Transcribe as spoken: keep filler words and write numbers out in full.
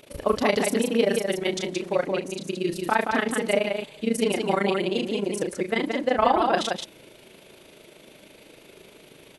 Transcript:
Otitis media has been mentioned before. It needs to be used five times a day. Using it morning and evening is a preventive that all of us